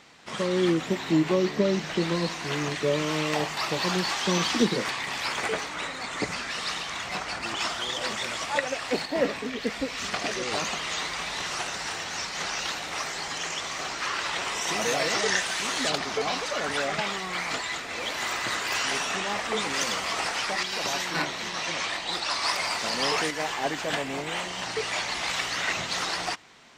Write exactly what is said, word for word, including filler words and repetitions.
はい、ちょっと奪い返ってますが、坂本さん、すべて。可能性があるかもね。